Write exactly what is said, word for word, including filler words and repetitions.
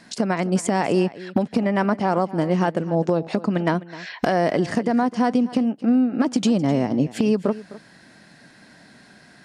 المجتمع النسائي ممكن أننا ما تعرضنا لهذا الموضوع بحكم أن الخدمات هذه يمكن ما تجينا يعني في